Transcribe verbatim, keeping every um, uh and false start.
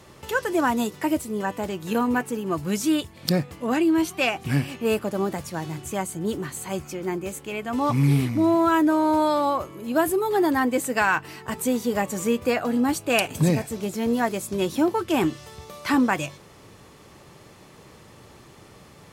京都ではねいっかげつにわたる祇園祭も無事、ね、終わりまして、ねえー、子どもたちは夏休み真っ最中なんですけれども、うん、もうあのー、言わずもがななんですが暑い日が続いておりまして、しちがつ下旬にはですね、兵庫県丹波で